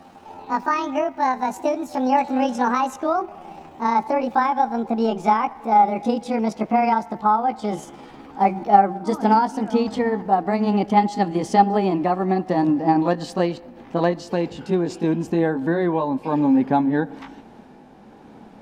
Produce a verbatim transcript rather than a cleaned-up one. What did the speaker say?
A fine group of uh, students from the Yorkton Regional High School, uh, thirty-five of them to be exact. Uh, their teacher, Mister Perry Ostapowicz, is a, a, just an awesome teacher, uh, bringing attention of the Assembly and government and, and legislation, the legislature to his students. They are very well informed when they come here.